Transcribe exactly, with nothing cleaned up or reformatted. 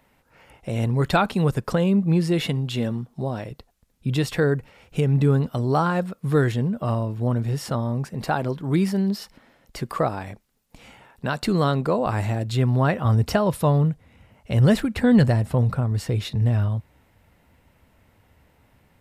And we're talking with acclaimed musician Jim White. You just heard him doing a live version of one of his songs entitled Reasons to Cry. Not too long ago, I had Jim White on the telephone, and let's return to that phone conversation now.